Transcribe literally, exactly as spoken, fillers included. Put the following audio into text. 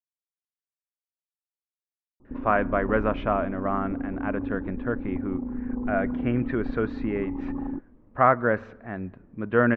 by Reza Shah in Iran and Ataturk in Turkey, who uh, came to associate progress and modernity